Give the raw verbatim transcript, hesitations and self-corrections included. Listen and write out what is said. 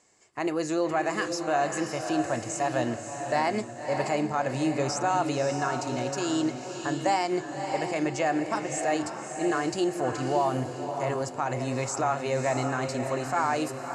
and it was ruled by the Habsburgs in fifteen twenty-seven. Then it became part of Yugoslavia in nineteen eighteen, and then it became a German puppet state in nineteen forty-one. Then it was part of Yugoslavia again in nineteen forty-five,